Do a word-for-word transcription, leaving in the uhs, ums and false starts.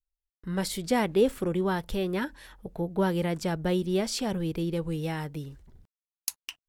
Mashujaa Day bũrũri wa Kenya ũkũngũagĩra njamba iria ciarũĩrĩire wĩyathi.